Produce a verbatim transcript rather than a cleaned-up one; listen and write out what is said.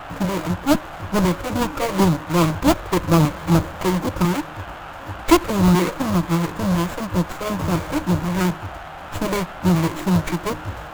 Nhận thức và để cho đi coi đường đoàn kết việc bài lập trên quốc hóa. Kết hợp nghĩa khoa học và hệ văn hóa dân tộc xem toàn quốc lần thứ hai. Sau đây là nội dung chi tiết.